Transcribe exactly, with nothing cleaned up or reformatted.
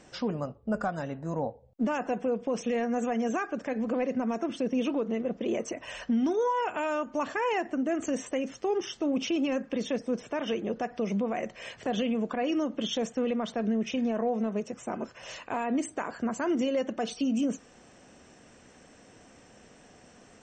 Шульман на канале «Бюро». Дата после названия «Запад» как бы говорит нам о том, что это ежегодное мероприятие. Но э, плохая тенденция состоит в том, что учения предшествуют вторжению. Так тоже бывает. Вторжению в Украину предшествовали масштабные учения ровно в этих самых э, местах. На самом деле это почти единственное.